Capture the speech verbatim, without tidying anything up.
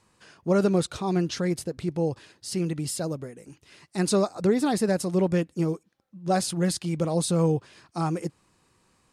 What are the most common traits that people seem to be celebrating? And so the reason I say that's a little bit, you know, less risky, but also um, it